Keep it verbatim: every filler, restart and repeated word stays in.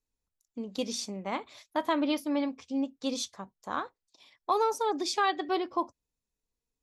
Hani girişinde. Zaten biliyorsun benim klinik giriş katta. Ondan sonra dışarıda böyle kokteyl